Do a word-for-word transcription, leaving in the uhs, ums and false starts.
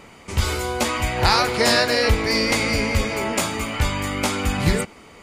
How can it be?